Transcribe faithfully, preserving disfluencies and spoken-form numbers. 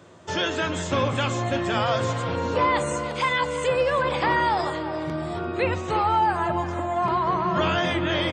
And so dust to dust. Yes, and I'll see you in hell before I will crawl. Riding.